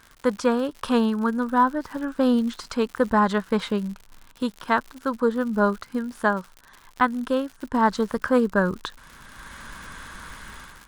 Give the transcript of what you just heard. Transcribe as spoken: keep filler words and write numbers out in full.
The day came when the rabbit had arranged to take the badger fishing. He kept the wooden boat himself, and gave the badger the clay boat.